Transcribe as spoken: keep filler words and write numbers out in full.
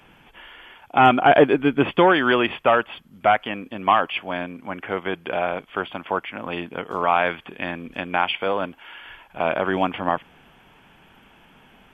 Um, I, the, the story really starts back in, in March when when COVID uh, first, unfortunately, arrived in, in Nashville, and uh, everyone from our